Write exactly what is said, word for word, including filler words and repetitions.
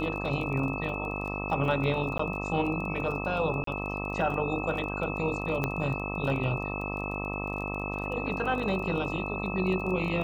कहीं भी होते हैं, वो अपना गेम, उनका फ़ोन निकलता है, वो अपना चार लोगों को कनेक्ट करते हैं उस पर और उसमें लग जाते हैं। तो इतना भी नहीं खेलना चाहिए, क्योंकि फिर ये तो वही है